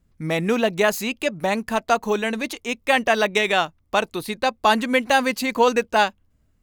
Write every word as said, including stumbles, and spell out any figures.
ਮੈਨੂੰ ਲੱਗਿਆ ਸੀ ਕਿ ਬੈਂਕ ਖਾਤਾ ਖੋਲ੍ਹਣ ਵਿੱਚ ਇੱਕ ਘੰਟਾ ਲੱਗੇਗਾ ਪਰ ਤੁਸੀਂ ਤਾਂ ਪੰਜ ਮਿੰਟਾਂ ਵਿੱਚ ਹੀ ਖੋਲ੍ਹ ਦਿੱਤਾ।